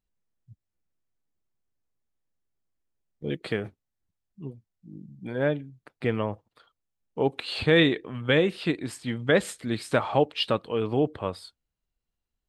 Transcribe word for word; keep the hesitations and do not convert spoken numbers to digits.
Okay. Ja, genau. Okay, welche ist die westlichste Hauptstadt Europas?